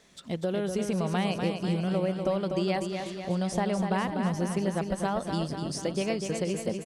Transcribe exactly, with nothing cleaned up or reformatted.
Es dolorosísimo, mae, y uno lo ve todos los días. Uno sale a un bar, no sé si les ha pasado, y usted llega y usted se viste